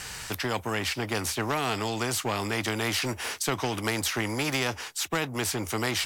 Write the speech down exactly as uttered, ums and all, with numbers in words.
military operation against Iran. All this while NATO nation, so-called mainstream media, spread misinformation